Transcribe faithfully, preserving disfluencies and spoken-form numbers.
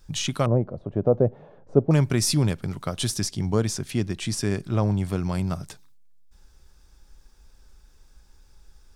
și ca noi, ca societate, să punem presiune pentru ca aceste schimbări să fie decise la un nivel mai înalt.